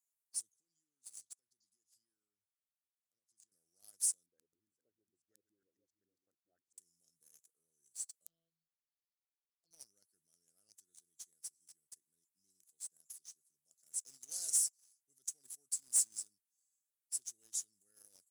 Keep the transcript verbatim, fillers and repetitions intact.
So Quinn Ewers is expected to get here. I don't know if he's going to arrive Sunday, but he's expected to get here at least begin practicing Monday at the earliest. Um, I'm on record, my man. I don't think there's any chance that he's going to take many meaningful snaps this year for the Buckeyes, unless we have a twenty fourteen season situation where, like